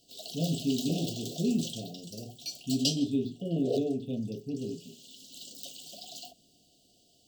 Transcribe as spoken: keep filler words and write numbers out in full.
Once he gives the priest, however, he loses all goaltender privileges.